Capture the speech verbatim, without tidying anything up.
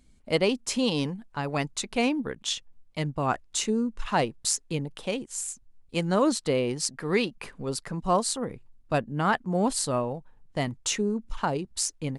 At eighteen, I went to Cambridge and bought two pipes in a case. In those days, Greek was compulsory, but not more so than two pipes in a